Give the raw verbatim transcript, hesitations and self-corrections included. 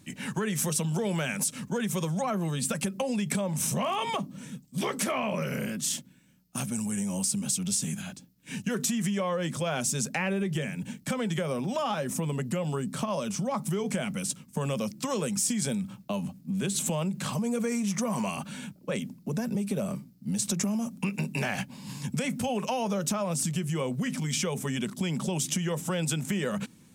Ready for some romance, ready for the rivalries that can only come from the college. I've been waiting all semester to say that. Your T V R A class is at it again, coming together live from the Montgomery College Rockville campus for another thrilling season of this fun coming-of-age drama. Wait, would that make it a Mister Drama? Nah. They've pulled all their talents to give you a weekly show for you to cling close to your friends in fear.